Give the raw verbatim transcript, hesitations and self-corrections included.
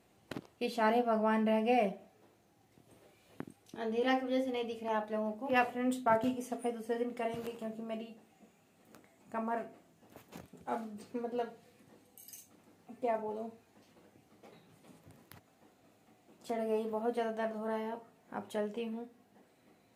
कि सारे भगवान रह गए, अंधेरा की वजह से नहीं दिख रहा है आप लोगों को। या फ्रेंड्स बाकी की सफाई दूसरे दिन करेंगे, क्योंकि मेरी कमर अब मतलब क्या बोलूं, चढ़ गई, बहुत ज़्यादा दर्द हो रहा है। अब अब चलती हूँ।